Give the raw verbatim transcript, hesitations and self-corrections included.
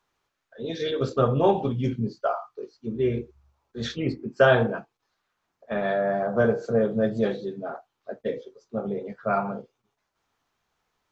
Они жили в основном в других местах. То есть евреи пришли специально э, в Эрец Исраэль в надежде на, опять же, восстановление храма,